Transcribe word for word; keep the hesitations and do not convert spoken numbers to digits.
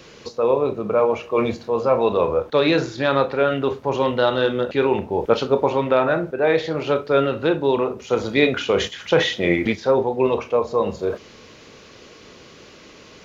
podstawowych wybrało szkolnictwo zawodowe. To jest zmiana trendu w pożądanym kierunku. Dlaczego pożądanym? Wydaje się, że ten wybór przez większość wcześniej liceów ogólnokształcących